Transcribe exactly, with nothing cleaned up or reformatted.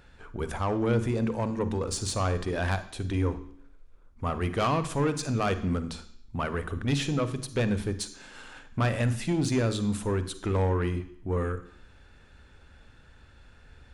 with how worthy and honorable a society I had to deal. My regard for its enlightenment, my recognition of its benefits, my enthusiasm for its glory were